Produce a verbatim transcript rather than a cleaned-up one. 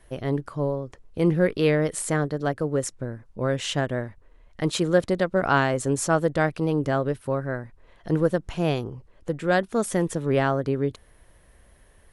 and cold. In her ear it sounded like a whisper or a shudder, and she lifted up her eyes and saw the darkening dell before her, and with a pang, the dreadful sense of reality returned.